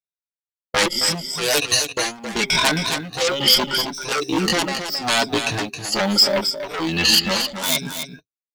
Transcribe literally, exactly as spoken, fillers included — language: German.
bekannte polnische Künstler international bekannte Songs auf Polnisch noch ein.